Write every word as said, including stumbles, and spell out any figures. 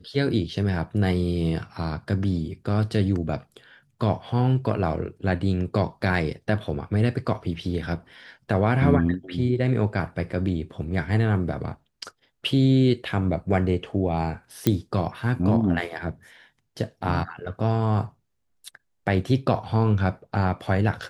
เที่ยวอีกใช่ไหมครับในอ่ากระบี่ก็จะอยู่แบบเกาะห้องเกาะเหล่าลาดิงเกาะไก่แต่ผมอ่ะไม่ได้ไปเกาะพีพีครับแต่ว่าอืถ้าวันหนึ่งพี่มได้มีโอกาสไปกระบี่ผมอยากให้แนะนำแบบว่าพี่ทำแบบวันเดย์ทัวร์สี่เกาะห้าอืเกาะอะไรมอะครับจะอ่าแล้วก็ไปที่เกาะห้องครับอ่าพอยต์หลัก